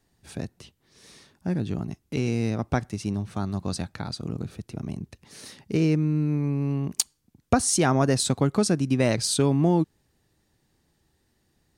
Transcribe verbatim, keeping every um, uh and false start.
effetti, hai ragione. E a parte sì, non fanno cose a caso loro effettivamente. E, mh, passiamo adesso a qualcosa di diverso, molto